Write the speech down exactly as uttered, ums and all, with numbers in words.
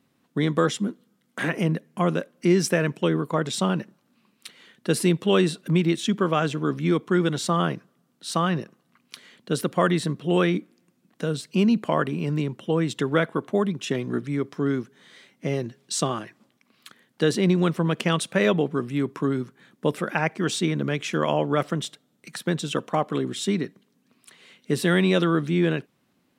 reimbursement? And are the is that employee required to sign it? Does the employee's immediate supervisor review, approve, and assign sign it? Does the party's employee does any party in the employee's direct reporting chain review, approve, and sign? Does anyone from accounts payable review, approve, both for accuracy and to make sure all referenced expenses are properly receipted? Is there any other review in a